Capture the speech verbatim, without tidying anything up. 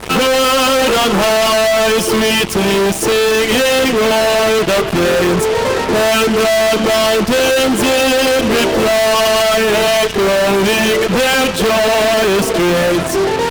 Heard on high, sweetly singing o'er the plains, and the mountains in reply, echoing their joyous strains.